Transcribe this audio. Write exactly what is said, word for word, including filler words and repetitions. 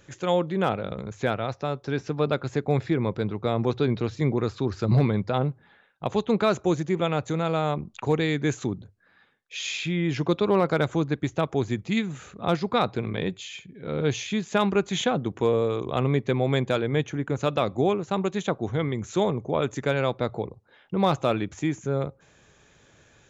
extraordinară în seara asta. Trebuie să văd dacă se confirmă, pentru că am văzut dintr-o singură sursă momentan. A fost un caz pozitiv la Naționala Coreei de Sud. Și jucătorul ăla care a fost depistat pozitiv a jucat în meci și s-a îmbrățișat după anumite momente ale meciului, când s-a dat gol, s-a îmbrățișat cu Heung-min Son, cu alții care erau pe acolo. Numai asta ar lipsi, să